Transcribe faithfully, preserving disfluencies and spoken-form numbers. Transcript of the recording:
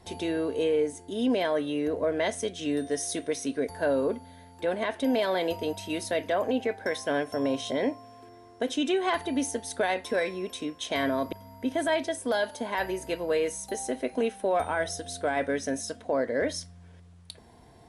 to do is email you or message you the super secret code. Don't have to mail anything to you, so I don't need your personal information. But you do have to be subscribed to our YouTube channel, because I just love to have these giveaways specifically for our subscribers and supporters.